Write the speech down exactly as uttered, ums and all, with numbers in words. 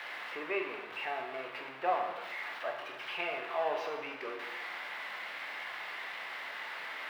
Television can make you dumb, but it can also be good.